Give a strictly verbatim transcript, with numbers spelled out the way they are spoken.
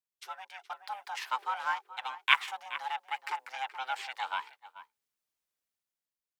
ছবিটি অত্যন্ত সফল হয় এবং একশো দিন ধরে প্রেক্ষাগৃহে প্রদর্শিত হয়।